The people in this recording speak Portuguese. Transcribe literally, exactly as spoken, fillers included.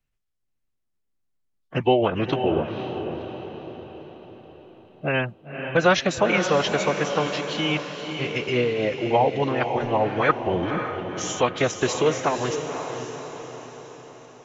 É boa, é muito boa. É. Mas eu acho que é só isso, eu acho que é só questão de que é, é, é, o álbum não é ruim, o álbum é bom, só que as pessoas estavam